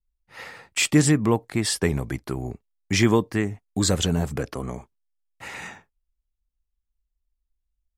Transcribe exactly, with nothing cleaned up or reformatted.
Čtyři bloky stejnobytů. Životy uzavřené v betonu.